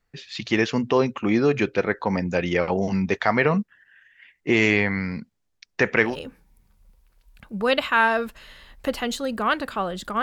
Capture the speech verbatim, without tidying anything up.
Si quieres un todo incluido, yo te recomendaría un Decameron. Em, te pregunto, Would have potentially gone to college, gone